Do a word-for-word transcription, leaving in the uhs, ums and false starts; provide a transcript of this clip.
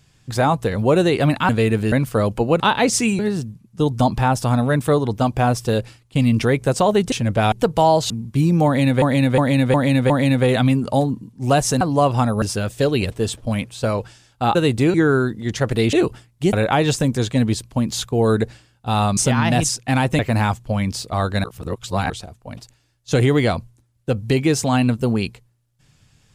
out there. What are they? I mean, innovative is Renfroe, but what I, I see is little dump pass to Hunter Renfroe, little dump pass to Kenyon Drake. That's all they did about the ball. Be more innovative, more innovative, more innovative, more innovative, more innovative. I mean, all lesson. I love Hunter as a Philly at this point. So uh, what do they do? Your your trepidation. Get it. I just think there's going to be some points scored. Um, some yeah, mess, I and I think second half points are going to for the first half points. So here we go. The biggest line of the week.